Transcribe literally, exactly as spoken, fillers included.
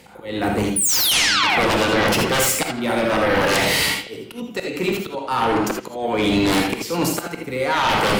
quella dei quella delle voci per scambiare valore, e tutte le crypto altcoin che sono state create